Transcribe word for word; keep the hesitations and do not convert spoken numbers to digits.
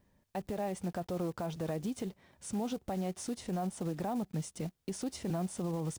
опираясь на которую каждый родитель сможет понять суть финансовой грамотности и суть финансового воспитания.